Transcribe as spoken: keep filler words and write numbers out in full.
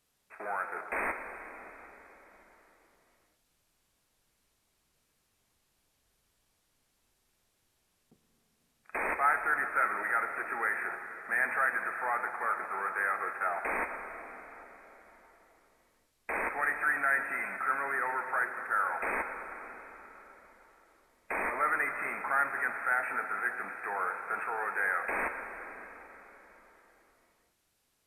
Warranted. five thirty-seven, we got a situation. Man tried to defraud the clerk at the Rodeo Hotel. twenty-three nineteen, criminally overpriced apparel. eleven eighteen, crimes against fashion at the victim store, Central Rodeo.